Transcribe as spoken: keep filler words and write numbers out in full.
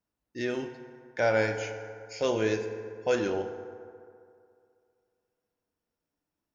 Uwd, garej, llywydd, hoyw.